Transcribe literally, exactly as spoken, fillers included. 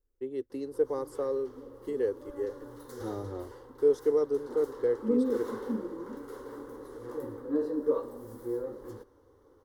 ठीक है, तीन से पाँच साल की रहती है। हाँ हाँ। तो उसके बाद उनका बैटरी